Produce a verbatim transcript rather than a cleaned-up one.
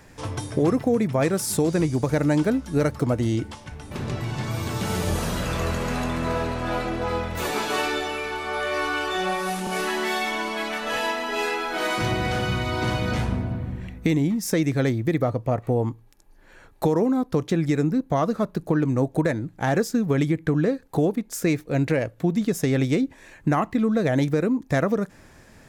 ஒரு கோடி வைரஸ் சோதனை உபகரணங்கள் இறக்குமதி. இனி செய்திகளை விரிவாக பார்ப்போம். கொரோனா தொற்றில் இருந்து பாதுகாத்துக் கொள்ளும் நோக்குடன் அரசு வெளியிட்டுள்ள கோவிட் சேஃப் என்ற புதிய செயலியை நாட்டிலுள்ள அனைவரும் தரவிற